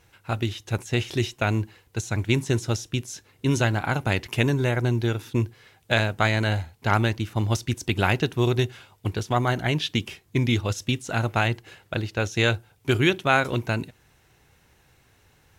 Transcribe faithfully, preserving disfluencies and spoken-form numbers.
habe ich tatsächlich dann das Sankt Vinzenz Hospiz in seiner Arbeit kennenlernen dürfen, äh, bei einer Dame, die vom Hospiz begleitet wurde. Und das war mein Einstieg in die Hospizarbeit, weil ich da sehr berührt war und dann